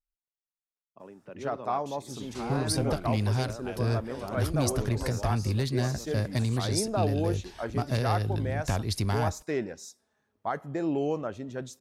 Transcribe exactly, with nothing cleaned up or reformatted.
جاء صدقني نهار الخميس تقريبا كانت عندي لجنه اني مجلس تاع الاجتماعات. Parte de lona, a gente já